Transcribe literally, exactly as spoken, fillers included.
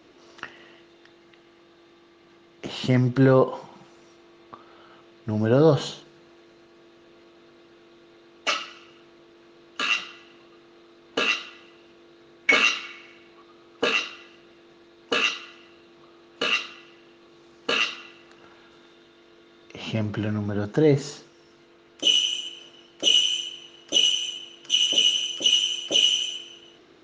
Ejemplo número dos. Ejemplo número tres.